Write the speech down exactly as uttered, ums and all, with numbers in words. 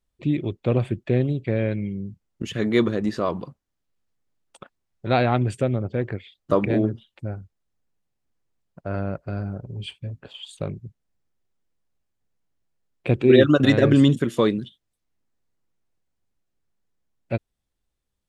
والطرف التاني كان. مش هتجيبها دي صعبة. لا يا عم استنى، انا فاكر. طب كانت. قول. آه آه مش فاكر، استنى. كانت ريال ايه مدريد آه قابل مين في الفاينل؟